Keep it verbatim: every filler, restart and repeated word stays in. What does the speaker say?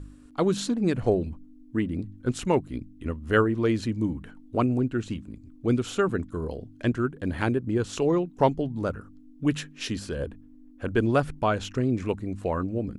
I was sitting at home, reading and smoking in a very lazy mood one winter's evening when the servant girl entered and handed me a soiled, crumpled letter, which, she said, had been left by a strange-looking foreign woman.